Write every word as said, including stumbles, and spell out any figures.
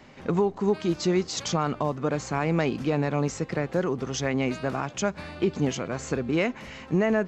Vuk Vukićević, član odbora sajma i generalni sekretar Udruženja izdavača i knjižara Srbije, Nenad